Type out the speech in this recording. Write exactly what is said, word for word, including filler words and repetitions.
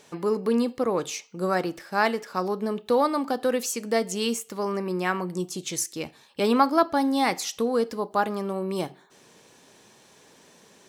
был бы не прочь», — говорит Халид холодным тоном, который всегда действовал на меня магнетически. Я не могла понять, что у этого парня на уме.